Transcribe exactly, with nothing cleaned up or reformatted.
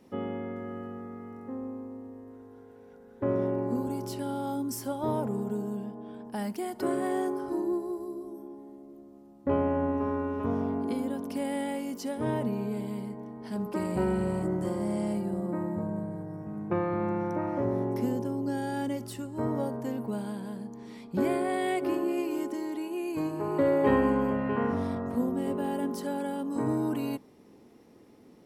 우리 처음 서로를 알게 된 후 이렇게 이 자리에 함께 있네요. 그동안의 추억들과 얘기들이 봄의 바람처럼 우리